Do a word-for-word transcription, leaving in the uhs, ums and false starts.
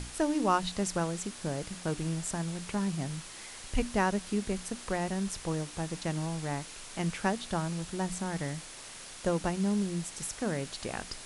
So he washed as well as he could, hoping the sun would dry him, picked out a few bits of bread unspoiled by the general wreck, and trudged on with less ardor, though by no means discouraged yet.